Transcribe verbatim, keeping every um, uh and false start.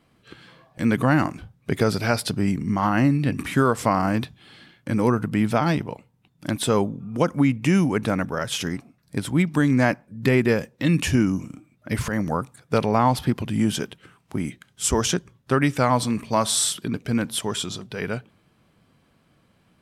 in the ground because it has to be mined and purified in order to be valuable. And so what we do at Dun and Bradstreet is we bring that data into a framework that allows people to use it. We source it, thirty thousand plus independent sources of data.